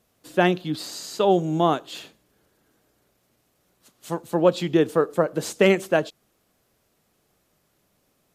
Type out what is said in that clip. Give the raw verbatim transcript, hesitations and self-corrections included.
Thank you so much for, for what you did, for, for the stance that you